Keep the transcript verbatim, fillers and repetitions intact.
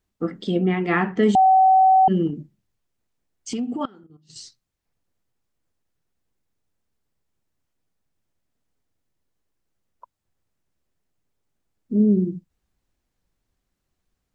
Porque minha gata já tem cinco anos. Hum,